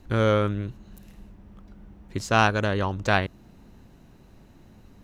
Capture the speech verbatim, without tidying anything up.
เอ่อพิซซ่าก็ได้ยอมใจ